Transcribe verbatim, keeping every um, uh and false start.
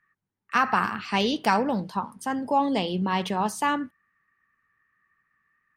阿爸喺九龍塘真光里買左三